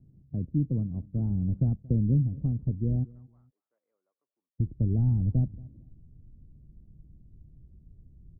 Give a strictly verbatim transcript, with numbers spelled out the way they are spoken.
ไปที่ตะวันออกกลางนะครับเป็นเรื่องของความขัดแย้งระหว่างอิสราเอลแล้วก็กลุ่มฮิซบอลลาห์นะครับ